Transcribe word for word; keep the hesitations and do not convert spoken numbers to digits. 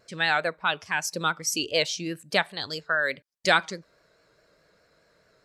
to my other podcast, Democracy-ish, you've definitely heard Doctor